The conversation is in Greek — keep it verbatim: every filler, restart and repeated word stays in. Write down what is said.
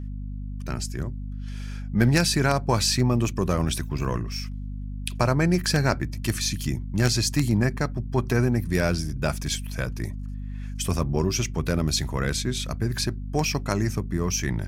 ήταν αστείο, με μια σειρά από ασήμαντους πρωταγωνιστικούς ρόλους. Παραμένει εξαγάπητη και φυσική, μια ζεστή γυναίκα που ποτέ δεν εκβιάζει την ταύτιση του θεατή. Στο «Θα μπορούσες ποτέ να με συγχωρέσεις» απέδειξε πόσο καλή ηθοποιός είναι.